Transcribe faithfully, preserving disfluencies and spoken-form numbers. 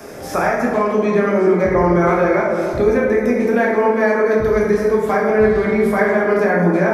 शायद से पाँच सौ बीस जब हम लोग के अकाउंट में आ जाएगा। तो सर देखते हैं कितना अकाउंट में ऐड हो गया। तो वैसे तो five hundred twenty five diamond से ऐड हो गया।